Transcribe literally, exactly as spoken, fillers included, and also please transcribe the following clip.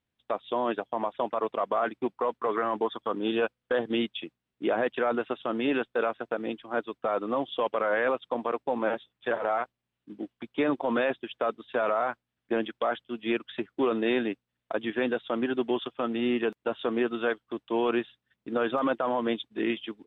capacitações, a formação para o trabalho que o próprio programa Bolsa Família permite. E a retirada dessas famílias terá certamente um resultado não só para elas, como para o comércio do Ceará, o pequeno comércio do estado do Ceará. Grande parte do dinheiro que circula nele advém das famílias do Bolsa Família, das famílias dos agricultores, e nós, lamentavelmente, desde